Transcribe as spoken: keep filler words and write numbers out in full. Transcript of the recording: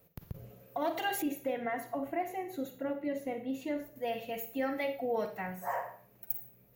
Otros sistemas ofrecen sus propios servicios de gestión de cuotas.